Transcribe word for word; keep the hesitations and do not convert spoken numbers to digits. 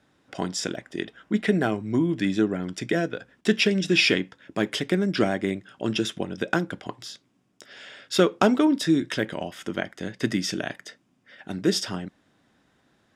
points selected, we can now move these around together to change the shape by clicking and dragging on just one of the anchor points. So I'm going to click off the vector to deselect, and this time